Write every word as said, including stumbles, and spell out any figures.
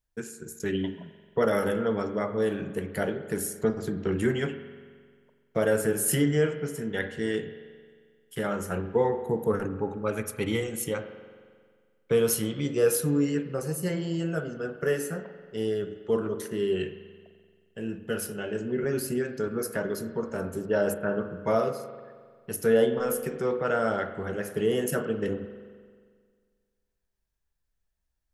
Pues, estoy por ahora en lo más bajo del, del cargo, que es consultor junior. Para ser senior, pues tendría que, que avanzar un poco, coger un poco más de experiencia. Pero sí, mi idea es subir, no sé si ahí en la misma empresa, eh, por lo que el personal es muy reducido, entonces los cargos importantes ya están ocupados. Estoy ahí más que todo para coger la experiencia, aprender